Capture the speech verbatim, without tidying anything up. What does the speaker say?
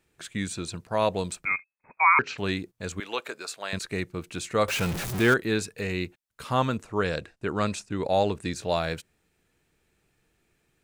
excuses and problems. Virtually, as we look at this landscape of destruction, there is a common thread that runs through all of these lives.